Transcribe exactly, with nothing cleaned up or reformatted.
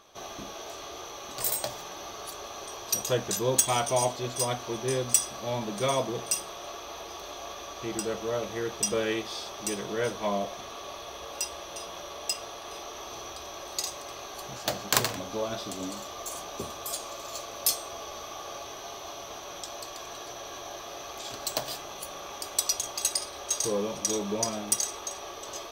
I'll take the blowpipe off just like we did on the goblet. Heat it up right here at the base, get it red hot. I have to put my glasses on. So I don't go blind.